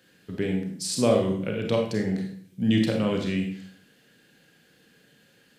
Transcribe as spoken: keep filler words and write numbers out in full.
for being slow at adopting new technology